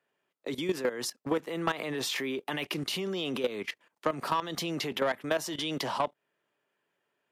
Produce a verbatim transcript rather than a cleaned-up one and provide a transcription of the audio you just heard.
users within my industry, and I continually engage, from commenting to direct messaging to help